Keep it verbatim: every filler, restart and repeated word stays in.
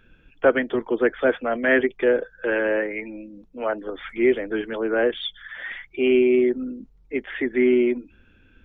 Estava em tour com os X-Life na América uh, em, no ano a seguir, em dois mil e dez, e, e decidi